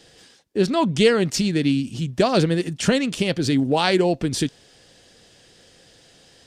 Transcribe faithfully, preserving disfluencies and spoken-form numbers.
there's no guarantee that he, he does. I mean, training camp is a wide open situation.